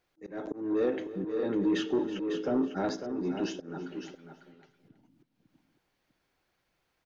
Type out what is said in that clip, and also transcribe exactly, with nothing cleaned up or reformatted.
erakundeek beren diskurtsoetan ahazten dituztenak.